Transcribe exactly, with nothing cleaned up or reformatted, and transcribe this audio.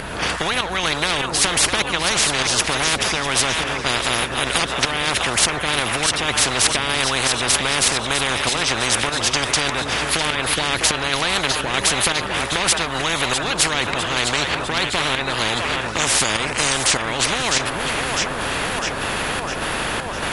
We don't really know. Some speculation is, is perhaps there was a, a, a, an updraft or some kind of vortex in the sky, and we had this massive mid-air collision. These birds do tend to fly in flocks, and they land in flocks. In fact, most of them live in the woods right behind me, right behind the home of Faye and Charles Loring.